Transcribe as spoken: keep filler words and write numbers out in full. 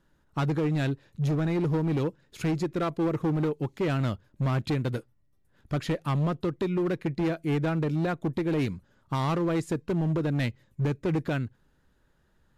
അത് കഴിഞ്ഞാൽ juvenile ഹോമിലോ Sree Chitra poor ഹോമിലോ ഒക്കെയാണ് മാറ്റേണ്ടത്. പക്ഷെ അമ്മത്തൊട്ടിലൂടെ കിട്ടിയ ഏതാണ്ട് എല്ലാ കുട്ടികളെയും ആറു വയസ്സെത്തും മുമ്പ് തന്നെ ദത്തെടുക്കാൻ